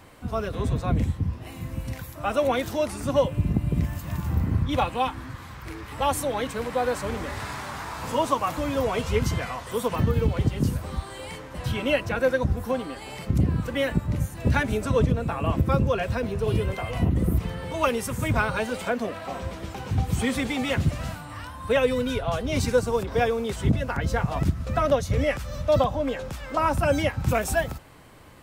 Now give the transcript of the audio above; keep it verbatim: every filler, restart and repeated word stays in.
放在左手上面，把这网一拖直之后，一把抓，拉丝网一全部抓在手里面，左手把多余的网一捡起来啊，左手把多余的网一捡起来，铁链夹在这个虎口里面，这边摊平之后就能打了，翻过来摊平之后就能打了。不管你是飞盘还是传统啊，随随便便，不要用力啊，练习的时候你不要用力，随便打一下啊，荡到前面，倒到后面，拉上面，转身。